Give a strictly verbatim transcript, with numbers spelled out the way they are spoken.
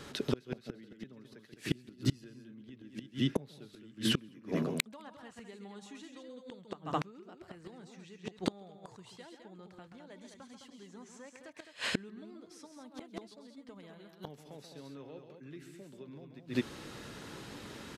responsabilité dans le sacrifice de dizaines de milliers de vies ensevelies sous les Congo. Dans la presse également, un sujet dont on parle peu à présent, un sujet pourtant crucial pour notre avenir, la disparition des insectes. Le Monde s'en inquiète dans son éditorial. En France et en Europe, l'effondrement des...